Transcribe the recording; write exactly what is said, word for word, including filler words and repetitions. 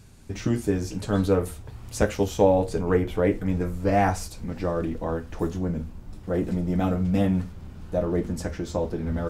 The truth is, in terms of sexual assaults and rapes, right? I mean, the vast majority are towards women, right? I mean, the amount of men that are raped and sexually assaulted in America